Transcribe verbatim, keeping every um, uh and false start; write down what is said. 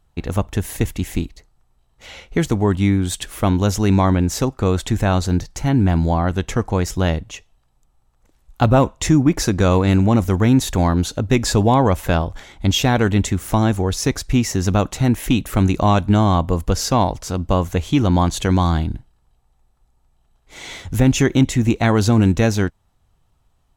of up to fifty feet. Here's the word used from Leslie Marmon Silko's two thousand ten memoir, The Turquoise Ledge. About two weeks ago, in one of the rainstorms, a big saguaro fell and shattered into five or six pieces about ten feet from the odd knob of basalt above the Gila Monster mine. Venture into the Arizonan desert